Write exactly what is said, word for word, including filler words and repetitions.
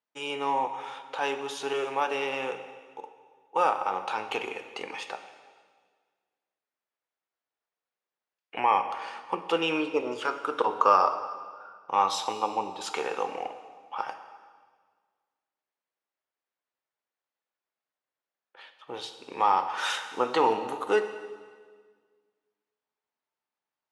の退部するまではあの短距離をやっていました。まあ本当ににひゃくとか、まあ、そんなもんですけれども、はい、そうです。まあ、まあ、でも僕